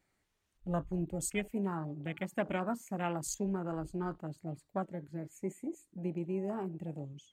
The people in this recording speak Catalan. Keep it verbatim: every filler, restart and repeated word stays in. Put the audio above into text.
La puntuació final d'aquesta prova serà la suma de les notes dels quatre exercicis dividida entre dos.